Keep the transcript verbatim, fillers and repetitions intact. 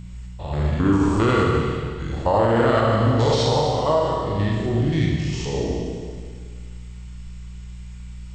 I'm your friend. If I am, you must not have any for me, so.